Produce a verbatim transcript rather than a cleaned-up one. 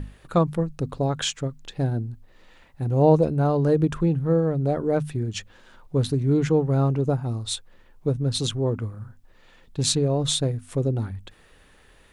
comfort the clock struck ten, and all that now lay between her and that refuge was the usual round of the house with Missus Wardour, to see all safe for the night.